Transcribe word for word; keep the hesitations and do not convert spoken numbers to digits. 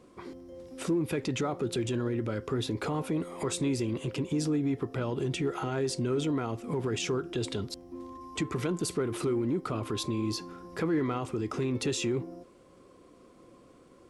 Flu-infected droplets are generated by a person coughing or sneezing and can easily be propelled into your eyes, nose, or mouth over a short distance. To prevent the spread of flu when you cough or sneeze, cover your mouth with a clean tissue,